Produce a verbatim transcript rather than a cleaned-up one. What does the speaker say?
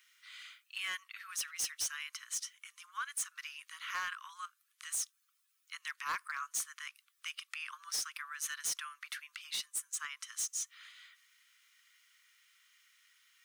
and who was a research scientist, and they wanted somebody that had all of this in their background so that they, they could be almost like a Rosetta Stone between patients and scientists.